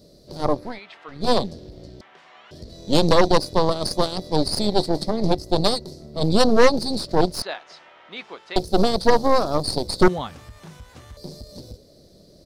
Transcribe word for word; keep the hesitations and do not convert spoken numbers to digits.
Out of reach for Yin. Yin though gets the last laugh as Siva's return hits the net, and Yin wins in straight sets. Neequa takes the match over six to one.